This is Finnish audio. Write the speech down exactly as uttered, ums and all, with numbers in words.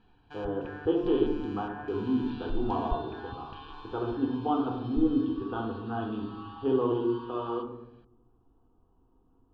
peseisimät ja niistä jumalallisena. Ja tällaiset niin vanhat munkit ja tämmöiset näin, niin heillä oli äh,